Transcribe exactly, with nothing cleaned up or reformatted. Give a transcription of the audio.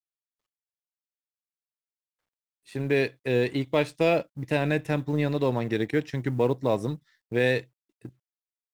Şimdi e, ilk başta bir tane temple'ın yanına doğman gerekiyor. Çünkü barut lazım ve